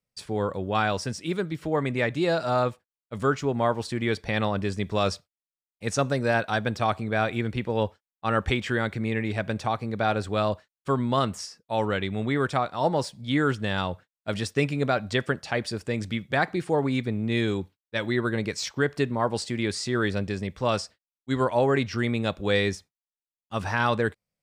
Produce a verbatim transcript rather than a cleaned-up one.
for a while, since even before, I mean, the idea of a virtual Marvel Studios panel on Disney Plus, it's something that I've been talking about. Even people on our Patreon community have been talking about as well for months already. When we were talking, almost years now, of just thinking about different types of things, be back before we even knew that we were going to get scripted Marvel Studios series on Disney Plus, we were already dreaming up ways of how there